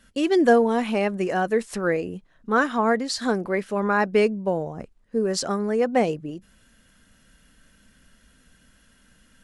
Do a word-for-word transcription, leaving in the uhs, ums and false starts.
Even though I have the other three, my heart is hungry for my big boy, who is only a baby.